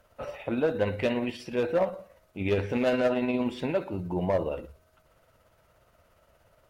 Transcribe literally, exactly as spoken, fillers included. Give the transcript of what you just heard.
teḥla-d amkan wis tlata gar tmanaɣin yumsen akk deg umaḍal.